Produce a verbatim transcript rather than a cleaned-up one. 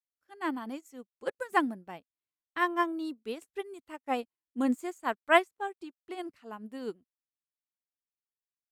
खोनानानै जोबोद मोजां मोनबाय! आं आंनि बेस्ट फ्रेन्डनि थाखाय मोनसे सारप्राइज पार्टि प्लेन खालामदों।